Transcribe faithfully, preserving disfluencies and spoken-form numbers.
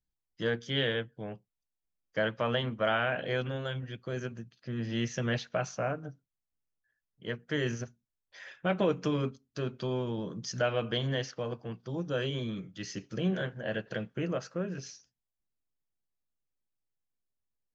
Pior que é, pô. Cara, pra lembrar, eu não lembro de coisa do que vi semestre passado. E é peso. Mas, pô, tu, tu, tu se dava bem na escola com tudo aí, em disciplina? Era tranquilo as coisas?